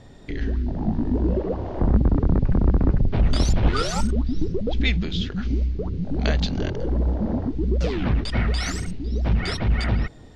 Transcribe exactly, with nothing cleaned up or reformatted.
Here. Speed booster. Imagine that.